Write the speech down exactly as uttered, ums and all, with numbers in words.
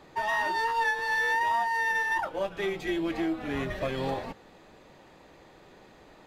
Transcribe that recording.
What D J would you play for your